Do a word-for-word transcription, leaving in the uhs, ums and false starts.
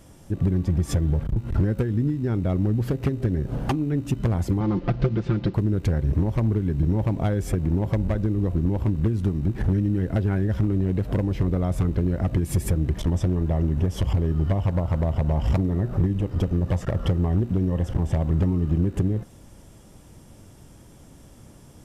ñëpp dinañ ci gis seen bopp mais tey li ñuy ñaan daal mooy bu fekkente ne am nañ ci place maanaam acteur de santé communautaire yi moo xam relais bi moo xam A S C bi moo xam bàjjenu gox bi moo xam DSDOM bi ñooñu ñooy agent yi nga xam ne ñooy def promotion de la santé ñooy appuyer système bi sama sañoon daal ñu gëstu xale yi bu baax a baax a baax a baax xam na nag luy jot jot na parce que actuellement ñëpp dañoo responsable jamono ji métti na